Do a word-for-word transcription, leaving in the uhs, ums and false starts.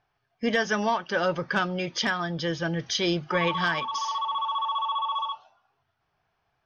He doesn't want to overcome new challenges and achieve great heights.